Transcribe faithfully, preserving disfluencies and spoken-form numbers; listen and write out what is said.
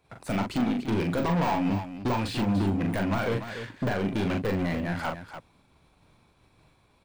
สำนักพิมพ์อื่นๆก็ต้องลองลองชิมดูเหมือนกันว่าเอ้ยแบบอื่นๆมันเป็นไงนะครับ